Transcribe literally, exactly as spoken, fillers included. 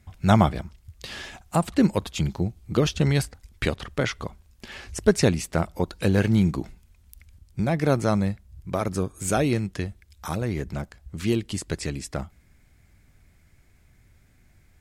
namawiam. A w tym odcinku gościem jest Piotr Peszko, specjalista od e-learningu. Nagradzany, bardzo zajęty, ale jednak wielki specjalista.